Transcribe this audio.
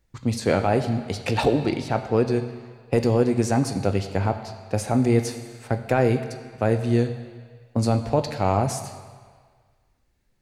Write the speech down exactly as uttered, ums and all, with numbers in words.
mich zu erreichen. Ich glaube, ich habe heute, hätte heute Gesangsunterricht gehabt. Das haben wir jetzt vergeigt, weil wir unseren Podcast